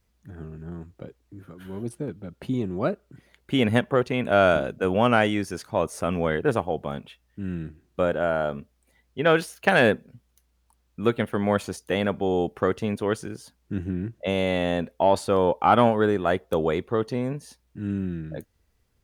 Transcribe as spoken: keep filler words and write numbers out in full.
I don't know, but what was that? The pea and what? Pea and hemp protein. Uh, the one I use is called Sunwarrior. There's a whole bunch, mm. but um, you know, just kind of looking for more sustainable protein sources. Mm-hmm. And also, I don't really like the whey proteins. Mm. Like,